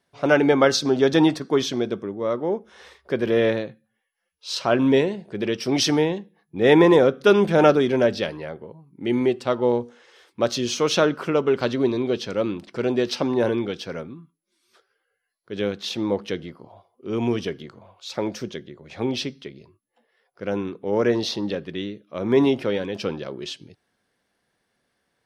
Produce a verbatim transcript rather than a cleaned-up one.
하나님의 말씀을 여전히 듣고 있음에도 불구하고 그들의 삶에, 그들의 중심에 내면에 어떤 변화도 일어나지 않냐고 밋밋하고 마치 소셜 클럽을 가지고 있는 것처럼 그런 데 참여하는 것처럼 그저 침묵적이고 의무적이고 상투적이고 형식적인 그런 오랜 신자들이 엄연히 교회 안에 존재하고 있습니다.